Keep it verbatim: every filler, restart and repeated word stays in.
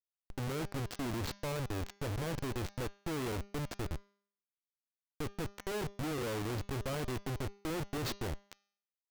emergency responders to handle this material incident. The patrol bureau was divided into four districts.